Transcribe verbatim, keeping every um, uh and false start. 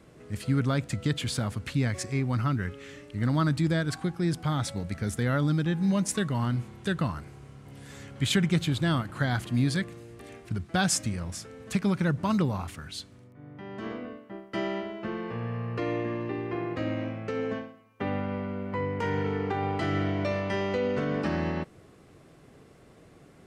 If you would like to get yourself a P X A one hundred, you're going to want to do that as quickly as possible because they are limited, and once they're gone, they're gone. Be sure to get yours now at Craft Music. For the best deals, take a look at our bundle offers.